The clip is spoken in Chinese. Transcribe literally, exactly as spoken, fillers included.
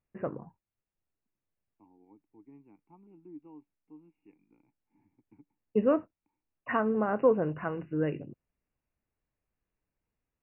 什么？哦，我我跟你讲，他们的绿豆都是咸的。你说汤吗？做成汤之类的吗？